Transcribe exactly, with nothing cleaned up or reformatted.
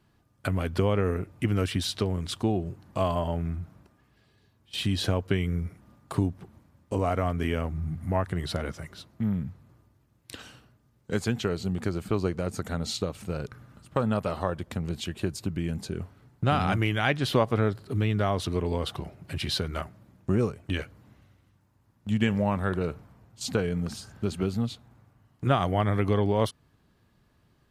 And my daughter, even though she's still in school, um, she's helping Coop a lot on the um, marketing side of things. Mm. It's interesting because it feels like that's the kind of stuff that it's probably not that hard to convince your kids to be into. No, mm-hmm. I mean, I just offered her a million dollars to go to law school, and she said no. Really? Yeah. You didn't want her to stay in this, this business? No, I wanted her to go to law school.